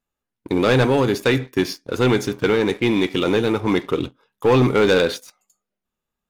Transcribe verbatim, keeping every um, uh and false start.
ning naine voodis täitis ja sõlmitsid Verveeni kinni kella neljani hommikul, kolm ööd järjest.